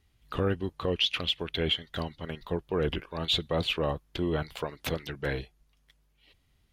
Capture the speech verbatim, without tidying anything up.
Cariboo Coach Transportation Company Incorporated runs a bus route to and from Thunder Bay.